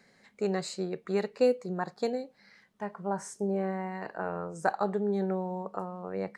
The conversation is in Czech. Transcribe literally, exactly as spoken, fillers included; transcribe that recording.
ty naší Pírky, ty Martiny, tak vlastně za odměnu, jak